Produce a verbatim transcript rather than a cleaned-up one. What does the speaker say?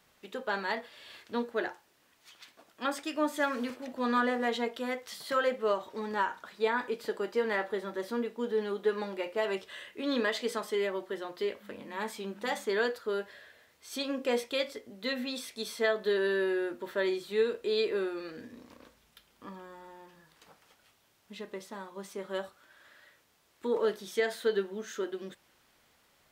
plutôt pas mal. Donc voilà. En ce qui concerne du coup qu'on enlève la jaquette, sur les bords on n'a rien, et de ce côté on a la présentation du coup de nos deux mangaka avec une image qui est censée les représenter. Enfin il y en a un c'est une tasse et l'autre euh, c'est une casquette, deux vis qui sert de pour faire les yeux et euh, euh, j'appelle ça un resserreur pour, euh, qui sert soit de bouche soit de mousse.